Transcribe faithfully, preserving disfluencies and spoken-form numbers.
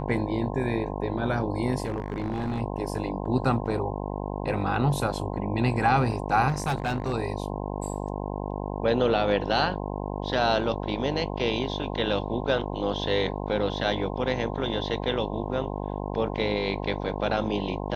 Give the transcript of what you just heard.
pendiente del tema de las audiencias, los crímenes que se le imputan, pero hermano, o sea, son crímenes graves, ¿estás al tanto de eso? Bueno, la verdad, o sea, los crímenes que hizo y que lo juzgan, no sé, pero o sea, yo por ejemplo, yo sé que lo juzgan porque que fue paramilitar.